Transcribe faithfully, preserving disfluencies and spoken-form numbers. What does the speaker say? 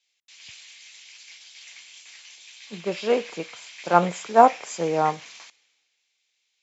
джетикс трансляция